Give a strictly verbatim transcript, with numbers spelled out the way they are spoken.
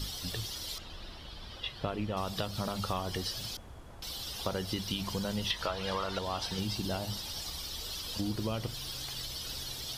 शिकारी रात का खाना खा हटे सन, पर अजे तक उन्होंने शिकारियां वाला लिबास नहीं सी लाया। बूट बाट